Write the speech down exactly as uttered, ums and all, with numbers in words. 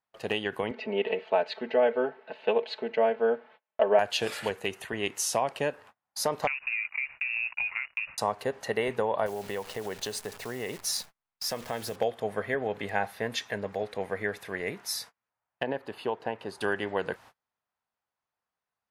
Today you're going to need a flat screwdriver, a Phillips screwdriver, a ratchet with a three eighths socket, sometimes socket. Today though I will be okay with just the three eighths. Sometimes the bolt over here will be half inch and the bolt over here three eighths. And if the fuel tank is dirty where the